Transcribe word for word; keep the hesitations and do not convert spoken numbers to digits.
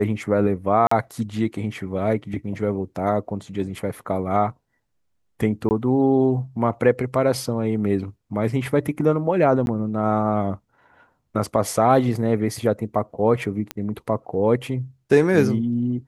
a gente vai levar, que dia que a gente vai, que dia que a gente vai voltar, quantos dias a gente vai ficar lá. Tem todo uma pré-preparação aí mesmo. Mas a gente vai ter que dar uma olhada, mano, na, nas passagens, né? Ver se já tem pacote. Eu vi que tem muito pacote. Tem mesmo. E